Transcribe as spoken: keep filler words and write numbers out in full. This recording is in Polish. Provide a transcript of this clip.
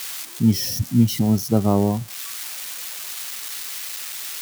niż mi się zdawało.